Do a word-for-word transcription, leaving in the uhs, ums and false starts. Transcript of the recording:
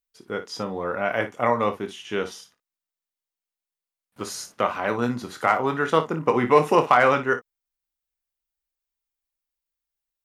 that's similar. I I I don't know if it's just the s the Highlands of Scotland or something, but we both love Highlander